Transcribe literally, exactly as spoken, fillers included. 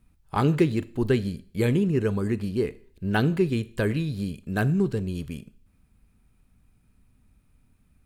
அங்கையிற் புதைஇ யணிநிற மழுகிய நங்கையைத் தழீஇ நன்னுத னீவி